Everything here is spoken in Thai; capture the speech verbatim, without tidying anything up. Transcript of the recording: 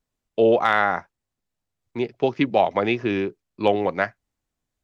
โอ อาร์ เนี่ยพวกที่บอกมานี่คือลงหมดนะ